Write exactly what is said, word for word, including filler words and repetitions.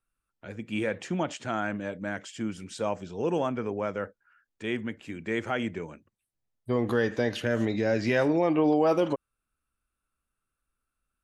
I think he had too much time at Max twos himself. He's a little under the weather. Dave McHugh. Dave, how you doing? Doing great. Thanks for having me, guys. Yeah, a little under the weather, but